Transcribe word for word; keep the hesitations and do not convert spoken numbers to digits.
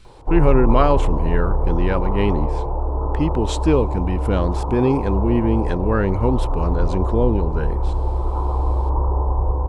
three hundred miles from here, in the Alleghenies, people still can be found spinning and weaving and wearing homespun as in colonial days.